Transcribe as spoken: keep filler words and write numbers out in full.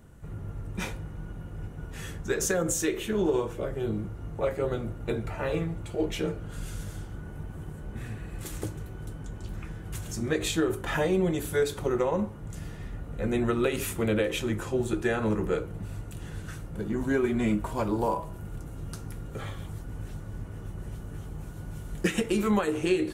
Does that sound sexual or fucking like I'm in, in pain, torture? It's a mixture of pain when you first put it on and then relief when it actually cools it down a little bit. But you really need quite a lot. Even my head